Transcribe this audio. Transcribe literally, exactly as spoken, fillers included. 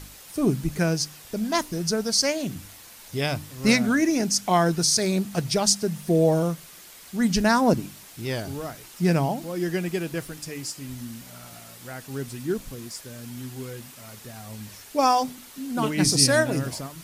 food because the methods are the same. Yeah. Right. The ingredients are the same, adjusted for regionality. Yeah. Right. You know? Well, you're going to get a different tasting uh, rack of ribs at your place than you would uh, down Well, not Louisiana necessarily. Or something.